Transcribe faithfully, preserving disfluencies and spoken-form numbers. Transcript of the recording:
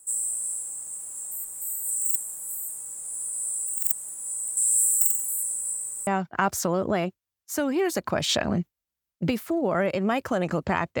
Yeah, absolutely. So here's a question. Before, in my clinical practice,